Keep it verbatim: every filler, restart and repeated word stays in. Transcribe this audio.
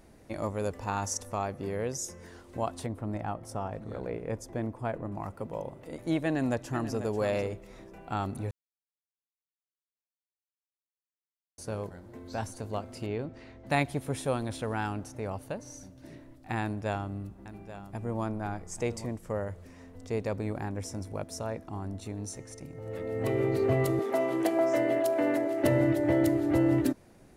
Over the past five years, watching from the outside, really, it's been quite remarkable. Even in the terms in of the, the way um, you're. So, best of luck to you. Thank you for showing us around the office. And, um, and um, everyone, uh, stay tuned for J W Anderson's website on June sixteenth.